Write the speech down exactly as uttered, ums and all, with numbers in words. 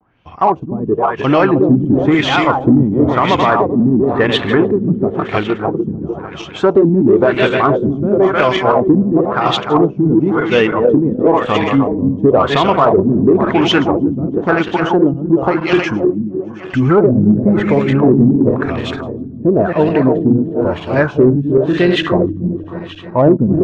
Arbejdsarbejde og nøglen til succes er optimering af samarbejde med danske mælk og kalveblad. Så den midler i hvert fald branchen og podcast undersøger, hvad en optimering strategi tættere samarbejde med mælkeproducenter, kalveproducenter med prædiatur. Du hørte en skov i den podcast. Den er overlænget af service til Danish Call.